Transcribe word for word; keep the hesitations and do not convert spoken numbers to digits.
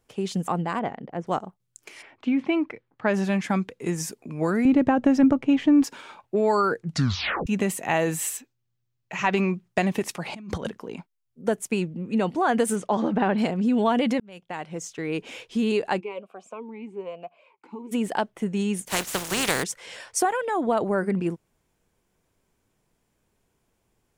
implications on that end as well. Do you think President Trump is worried about those implications, or do you see this as having benefits for him politically? Let's be, you know, blunt. This is all about him. He wanted to make that history. He, again, for some reason, cozies up to these types of leaders. So I don't know what we're going to be